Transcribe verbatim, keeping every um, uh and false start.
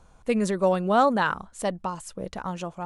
Things are going well now, said Bossuet to Enjolras.